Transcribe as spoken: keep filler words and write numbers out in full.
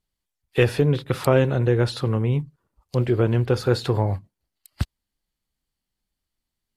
Er findet Gefallen an der Gastronomie und übernimmt das Restaurant.